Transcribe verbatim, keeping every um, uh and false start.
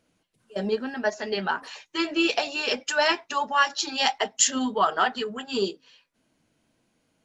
မေခွန်းနံပါတ်စနစ်မှာသင်ဒီအရေးအတွက်တိုးပွားခြင်းရဲ့အထူးပေါ့နော်ဒီဝိညာဉ်